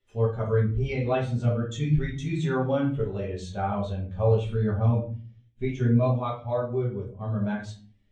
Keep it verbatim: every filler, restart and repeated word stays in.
Floor covering P A license number two three two zero one for the latest styles and colors for your home, featuring Mohawk hardwood with Armor Max